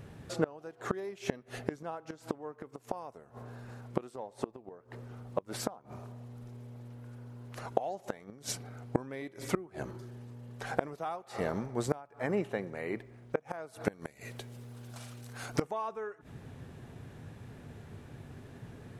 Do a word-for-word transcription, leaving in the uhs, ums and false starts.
know that creation is not just the work of the Father, but is also the work of the Son. All things were made through him, and without him was not anything made that has been made. The Father